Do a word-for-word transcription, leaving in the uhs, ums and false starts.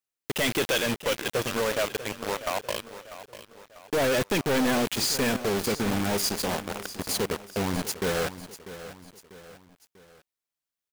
it can't get that input, it doesn't really have anything to work off of. Right, I think right now it just samples everyone else's almost. It sort of points there.